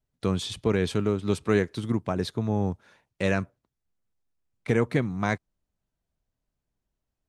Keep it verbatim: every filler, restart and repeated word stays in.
Entonces, por eso los, los proyectos grupales como eran, creo que